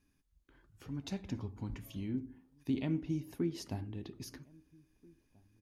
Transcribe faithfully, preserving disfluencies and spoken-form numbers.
From a technical point of view, the M P three standard is completely